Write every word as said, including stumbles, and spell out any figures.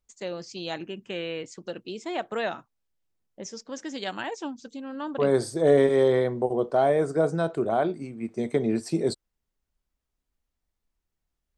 este, o si alguien que supervisa y aprueba. ¿Eso es cómo es que se llama eso? Eso tiene un nombre. Pues eh, en Bogotá es gas natural y, y tiene que venir, sí, es